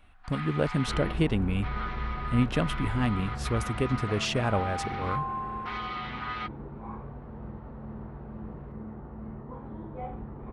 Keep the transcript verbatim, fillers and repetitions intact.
Don't you let him start hitting me. And he jumps behind me so as to get into the shadow, as it were.